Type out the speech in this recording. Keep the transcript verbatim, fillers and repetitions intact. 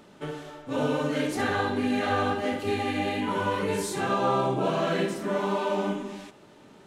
Oh, they tell me of the King on his snow white throne.